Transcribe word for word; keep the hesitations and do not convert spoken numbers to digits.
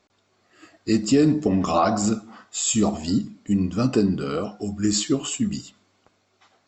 Étienne Pongraxe survit une vingtaine d'heures aux blessures subies.